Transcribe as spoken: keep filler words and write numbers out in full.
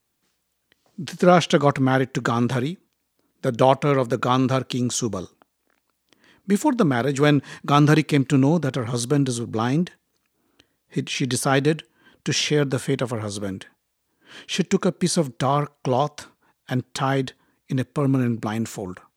Dhritarashtra got married to Gandhari, the daughter of the Gandhar king Subal. Before the marriage, when Gandhari came to know that her husband is blind, she decided to share the fate of her husband. She took a piece of dark cloth and tied in a permanent blindfold.